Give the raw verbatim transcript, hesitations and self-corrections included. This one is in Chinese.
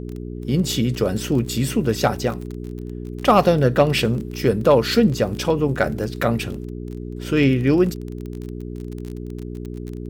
引起转速急速的下降。炸弹的钢绳卷到顺桨操纵杆的钢程，所以刘文